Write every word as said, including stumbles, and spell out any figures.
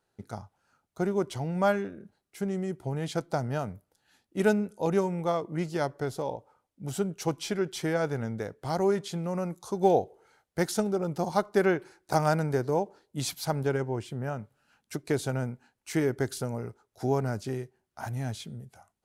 그리고 정말 주님이 보내셨다면 이런 어려움과 위기 앞에서 무슨 조치를 취해야 되는데 바로의 진노는 크고 백성들은 더 학대를 당하는데도 이십삼 절에 보시면 주께서는 주의 백성을 구원하지 아니하십니다.